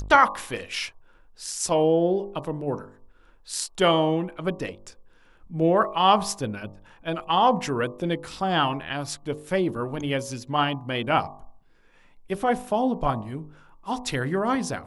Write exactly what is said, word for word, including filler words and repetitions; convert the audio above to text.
Stockfish, soul of a mortar, stone of a date. More obstinate and obdurate than a clown asked a favor when he has his mind made up. If I fall upon you, I'll tear your eyes out.